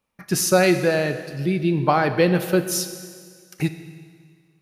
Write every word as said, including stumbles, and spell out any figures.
to say that leading by benefits